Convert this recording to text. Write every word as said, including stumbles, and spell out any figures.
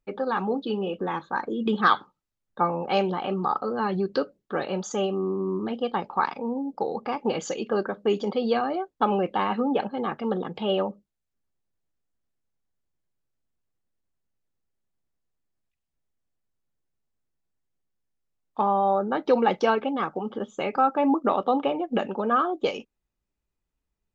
Tức là muốn chuyên nghiệp là phải đi học. Còn em là em mở uh, YouTube rồi em xem mấy cái tài khoản của các nghệ sĩ calligraphy trên thế giới á, xong người ta hướng dẫn thế nào cái mình làm theo. Ờ, nói chung là chơi cái nào cũng sẽ có cái mức độ tốn kém nhất định của nó đó chị.